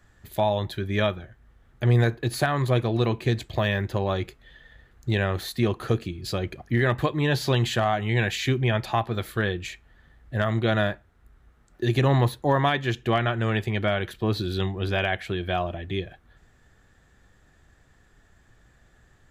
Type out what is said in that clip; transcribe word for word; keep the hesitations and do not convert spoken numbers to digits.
fall into the other. I mean, that it sounds like a little kid's plan to, like, you know, steal cookies. Like, you're going to put me in a slingshot and you're going to shoot me on top of the fridge and I'm going to, like, it almost, or am I just, do I not know anything about explosives and was that actually a valid idea?